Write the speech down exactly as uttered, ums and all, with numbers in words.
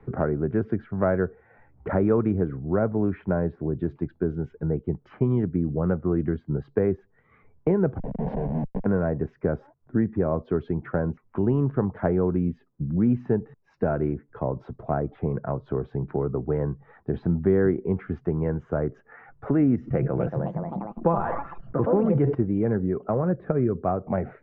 third-party logistics provider. Coyote has revolutionized the logistics business, and they continue to be one of the leaders in the space. In the podcast, Ben and I discussed three P L outsourcing trends gleaned from Coyote's recent study called Supply Chain Outsourcing for the Win. There's some very interesting insights. Please take a listen. But before we get to the interview, I want to tell you about my